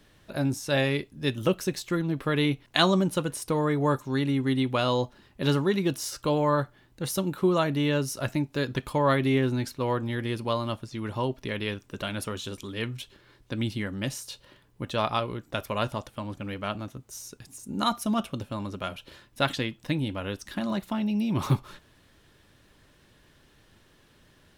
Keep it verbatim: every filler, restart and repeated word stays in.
and say it looks extremely pretty. Elements of its story work really, really well. It has a really good score. There's some cool ideas. I think that the core idea isn't explored nearly as well enough as you would hope. The idea that the dinosaurs just lived, the meteor missed, which I, I would, that's what I thought the film was going to be about, and that's, it's, it's not so much what the film is about. It's actually, thinking about it, it's kind of like Finding Nemo.